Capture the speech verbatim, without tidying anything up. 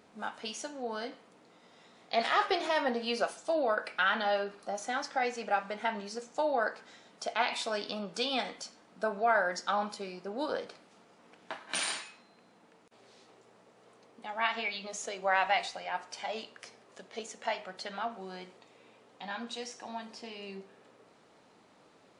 my piece of wood. And I've been having to use a fork. I know that sounds crazy, but I've been having to use a fork to actually indent the words onto the wood. Now right here you can see where I've actually I've taped the piece of paper to my wood, and I'm just going to